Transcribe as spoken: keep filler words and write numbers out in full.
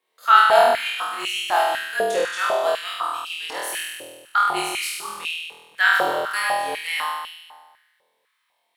خاندان میں انگریزی تعلیم کا چرچا و غلبہ ہونے کی وجہ سے انگریزی اسکول میں داخلہ کرا دیا گیا۔